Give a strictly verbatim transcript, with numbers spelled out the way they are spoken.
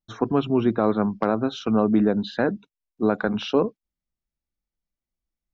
Les formes musicals emprades són el villancet, la cançó.